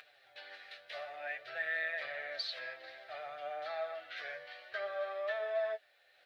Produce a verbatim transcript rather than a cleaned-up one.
My blessed